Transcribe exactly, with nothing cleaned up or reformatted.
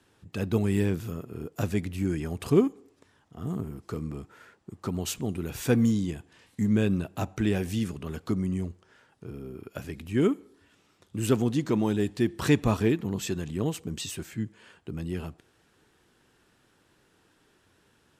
d'Adam et Ève avec Dieu et entre eux, hein, comme commencement de la famille humaine appelée à vivre dans la communion euh, avec Dieu. Nous avons dit comment elle a été préparée dans l'Ancienne Alliance, même si ce fut de manière